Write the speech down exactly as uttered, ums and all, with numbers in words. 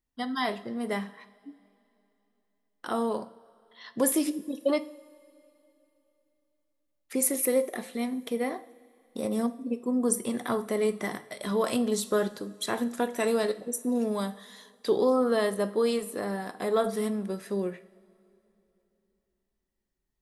جمع الفيلم ده. اه. بصي في سلسلة في سلسلة أفلام كده، يعني هو ممكن بيكون جزئين أو ثلاثة. هو انجلش برضو، مش عارفة انت اتفرجت عليه ولا لأ. اسمه To all the boys uh, I loved him before.